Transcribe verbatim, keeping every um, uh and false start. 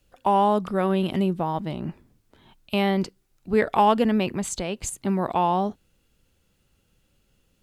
all growing and evolving. And we're all going to make mistakes, and we're all